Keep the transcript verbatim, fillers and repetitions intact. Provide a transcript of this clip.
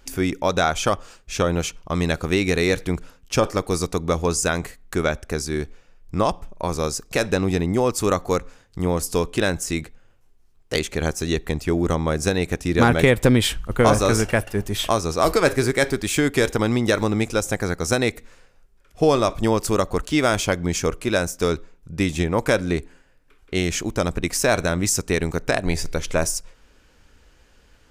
fői adása, sajnos aminek a végére értünk, csatlakozzatok be hozzánk következő nap, azaz kedden ugyanígy nyolc órakor, nyolctól kilencig, te is kérhetsz egyébként, jó uram, majd zenéket írjad meg. Már kértem is, a következő azaz, kettőt is. Azaz, a következő kettőt is ő kérte, majd mindjárt mondom, mik lesznek ezek a zenék. Holnap nyolc órakor kívánságműsor, kilenctől dé dzsé Nokedli, és utána pedig szerdán visszatérünk, a természetes lesz.